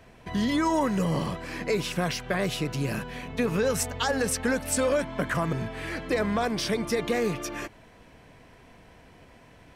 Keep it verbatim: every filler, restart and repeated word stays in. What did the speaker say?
Juno, ich verspreche dir, du wirst alles Glück zurückbekommen. Der Mann schenkt dir Geld.